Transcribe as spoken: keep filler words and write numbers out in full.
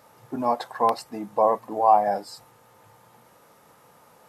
Do not cross the barbed wires.